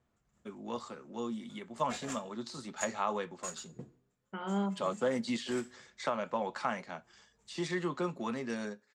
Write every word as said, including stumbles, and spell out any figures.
我很我也也不放心嘛，我就自己排查，我也不放心。啊，找专业技师上来帮我看一看。其实就跟国内的